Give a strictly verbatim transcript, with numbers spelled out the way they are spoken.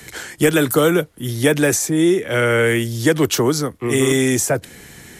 Il y a de l'alcool, il y a de la C, euh, il y a d'autres choses. Mmh. Et ça